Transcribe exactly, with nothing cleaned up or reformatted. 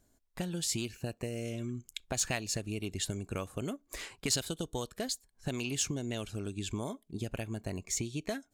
Καλώς ήρθατε, Πασχάλης Αυγερίδης στο μικρόφωνο και σε αυτό το podcast θα μιλήσουμε με ορθολογισμό για πράγματα ανεξήγητα,